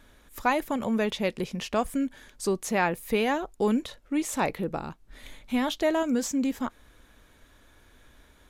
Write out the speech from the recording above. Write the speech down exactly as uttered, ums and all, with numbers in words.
Frei von umweltschädlichen Stoffen, sozial fair und recycelbar. Hersteller müssen die Verantwortung